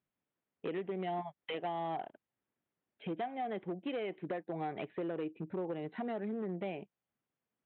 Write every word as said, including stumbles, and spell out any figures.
예를 들면 내가 재작년에 독일에 두 달 동안 엑셀러레이팅 프로그램에 참여를 했는데